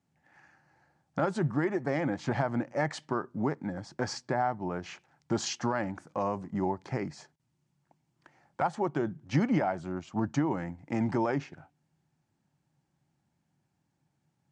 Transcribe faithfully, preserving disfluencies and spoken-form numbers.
Now, it's a great advantage to have an expert witness establish the strength of your case. That's what the Judaizers were doing in Galatia.